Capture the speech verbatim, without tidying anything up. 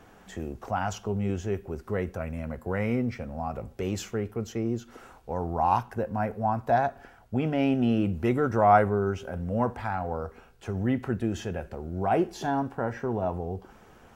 to classical music with great dynamic range and a lot of bass frequencies, or rock that might want that, we may need bigger drivers and more power to reproduce it at the right sound pressure level